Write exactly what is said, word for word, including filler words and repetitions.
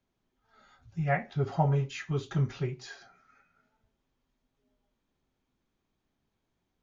The act of homage was complete.